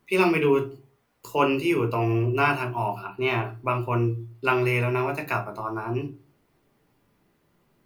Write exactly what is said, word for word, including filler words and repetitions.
พี่ลองไปดูคนที่อยู่ตรงหน้าทางออกอะเนี่ยบางคนลังเลแล้วนะว่าจะกลับอะตอนนั้น